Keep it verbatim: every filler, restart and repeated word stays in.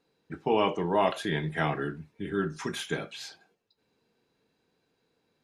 To pull out the rocks he encountered, he heard footsteps.